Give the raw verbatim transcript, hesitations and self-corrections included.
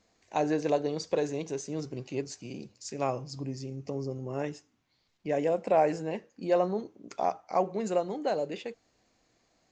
Às vezes ela ganha uns presentes, assim, uns brinquedos que, sei lá, os gurizinhos não estão usando mais. E aí ela traz, né? E ela não... A, alguns ela não dá, ela deixa